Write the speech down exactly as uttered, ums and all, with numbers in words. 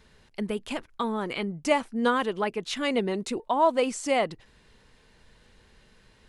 And they kept on, and Death nodded like a Chinaman to all they said.